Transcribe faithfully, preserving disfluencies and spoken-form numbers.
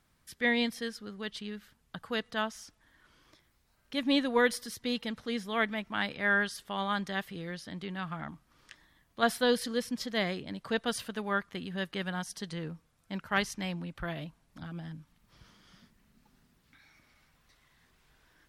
experiences with which you've equipped us. Give me the words to speak, and please, Lord, make my errors fall on deaf ears and do no harm. Bless those who listen today and equip us for the work that you have given us to do. In Christ's name we pray. Amen.